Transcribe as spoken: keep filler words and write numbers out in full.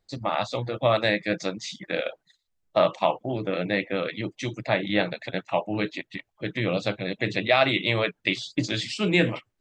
这马拉松的话，那个整体的呃跑步的那个又就不太一样的，可能跑步会解决会对我来说可能变成压力，因为得一直去训练嘛。